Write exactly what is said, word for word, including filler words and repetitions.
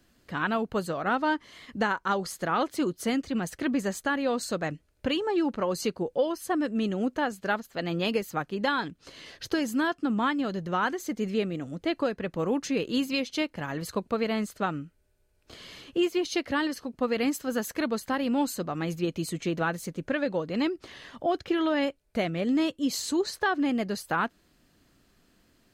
Kana upozorava da Australci u centrima skrbi za starije osobe primaju u prosjeku osam minuta zdravstvene njege svaki dan, što je znatno manje od dvadeset dvije minute koje preporučuje izvješće Kraljevskog povjerenstva. Izvješće Kraljevskog povjerenstva za skrb o starijim osobama iz dvije tisuće dvadeset prve. godine otkrilo je temeljne i sustavne nedostatke